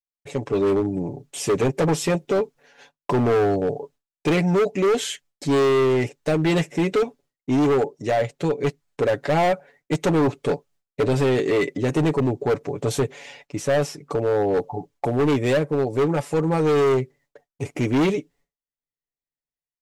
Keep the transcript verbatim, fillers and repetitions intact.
ejemplo, de un setenta por ciento, como tres núcleos que están bien escritos y digo, ya esto es por acá, esto me gustó. Entonces eh, ya tiene como un cuerpo. Entonces quizás como, como una idea, como ver una forma de, de escribir